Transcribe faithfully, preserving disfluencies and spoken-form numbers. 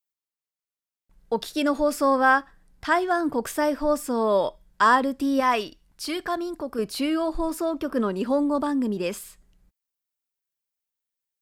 お聞きの放送は台湾国際放送 アールティーアイ 中華民国中央放送局の日本語番組です。